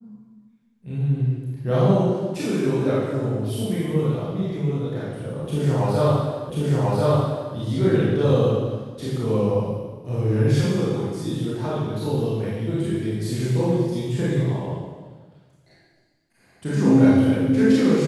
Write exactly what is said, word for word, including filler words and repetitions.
嗯，然后这个就有点儿这种宿命论啊、命定论的感觉了，就是好像就是好像一个人的这个呃人生的轨迹，就是他里面做的每一个决定，其实都已经确定好了，就这种感觉。这这个是。